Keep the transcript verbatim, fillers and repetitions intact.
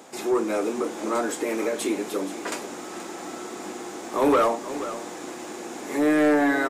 Scored nothing, but I understand they got cheated, so. Oh well. Oh well. Yeah.